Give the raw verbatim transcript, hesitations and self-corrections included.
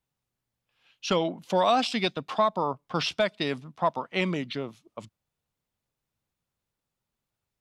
So for us to get the proper perspective, the proper image of, of